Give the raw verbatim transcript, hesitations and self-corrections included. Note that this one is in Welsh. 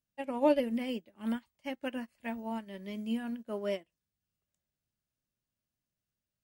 Ar ôl i'w wneud, ond ateb yr athrawon yn union gywir.